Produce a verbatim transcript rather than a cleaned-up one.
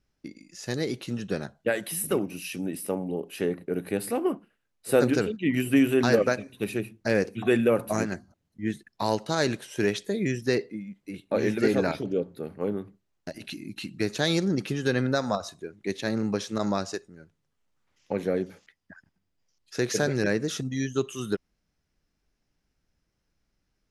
Sene ikinci dönem. Ya ikisi de ucuz şimdi İstanbul'a şeye göre kıyasla ama sen Tabii diyorsun tabii. ki yüzde yüz elli Hayır ben, artık işte şey evet, yüzde elli arttırıyor. aynen. Yüz, altı aylık süreçte yüzde Ha, yüzde elli beş elli altmış arttı. oluyor hatta. Aynen. Ya iki- iki- geçen yılın ikinci döneminden bahsediyorum. Geçen yılın başından bahsetmiyorum. Acayip. E seksen peki liraydı, şimdi yüz otuz lira.